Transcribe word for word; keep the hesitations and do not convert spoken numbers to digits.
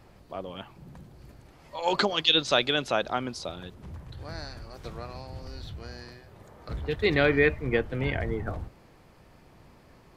By the way. Oh, come on, get inside, get inside. I'm inside. Wow, I have to run all this way. Okay. If they know you guys can get to me, I need help.